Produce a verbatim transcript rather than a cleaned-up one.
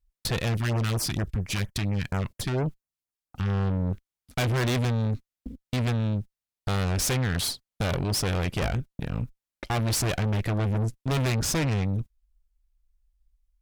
to everyone else that you're projecting it out to. Um, I've heard even even uh, singers that will say like, yeah, you know, obviously I make a living living singing,